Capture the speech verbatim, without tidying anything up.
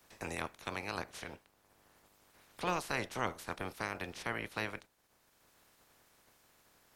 in the upcoming election. Class A drugs have been found in cherry-flavored